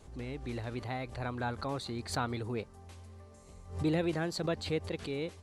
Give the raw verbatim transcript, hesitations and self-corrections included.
में बिल्हा विधायक धर्मलाल कौशिक शामिल हुए। बिल्हा विधानसभा क्षेत्र के